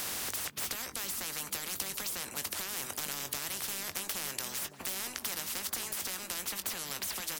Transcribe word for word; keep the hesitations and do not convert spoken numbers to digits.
Start by saving thirty-three percent with Prime on all body care and candles. Then get a fifteen stem bunch of tulips for just